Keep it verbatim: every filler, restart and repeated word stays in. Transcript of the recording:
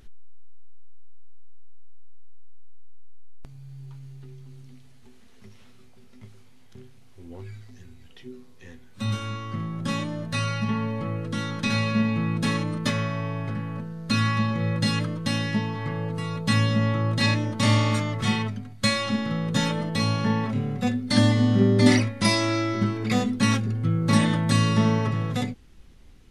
One and two and